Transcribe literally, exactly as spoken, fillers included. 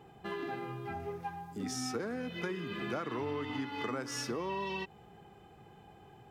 И с этой дороги просек